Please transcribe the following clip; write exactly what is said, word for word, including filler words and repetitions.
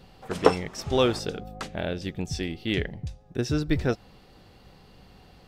for being explosive, as you can see here. This is because